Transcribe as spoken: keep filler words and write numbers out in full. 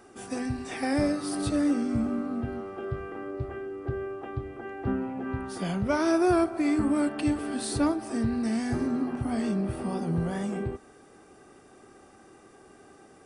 Nothing has changed. So I'd rather be working for something than praying for the rain.